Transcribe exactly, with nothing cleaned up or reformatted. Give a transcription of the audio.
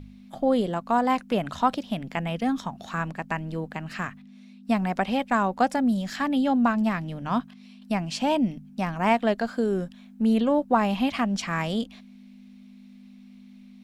คุยแล้วก็แลกเปลี่ยนข้อคิดเห็นกันในเรื่องของความกตัญญูกันค่ะอย่างในประเทศเราก็จะมีค่านิยมบางอย่างอยู่เนาะอย่างเช่นอย่างแรกเลยก็คือมีลูกไวให้ทันใช้